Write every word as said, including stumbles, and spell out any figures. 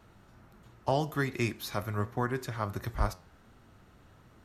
All great apes have been reported to have the capacity